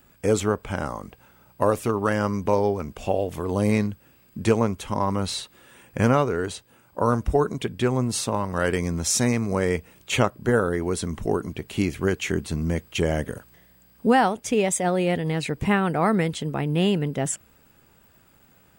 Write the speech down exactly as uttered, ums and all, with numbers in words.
Ezra Pound, Arthur Rimbaud and Paul Verlaine, Dylan Thomas, and others are important to Dylan's songwriting in the same way Chuck Berry was important to Keith Richards and Mick Jagger. Well, T S. Eliot and Ezra Pound are mentioned by name in Des-